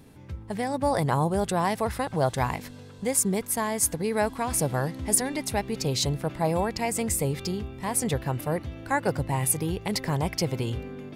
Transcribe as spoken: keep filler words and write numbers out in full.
Available in all-wheel drive or front-wheel drive, this mid-size three-row crossover has earned its reputation for prioritizing safety, passenger comfort, cargo capacity, and connectivity.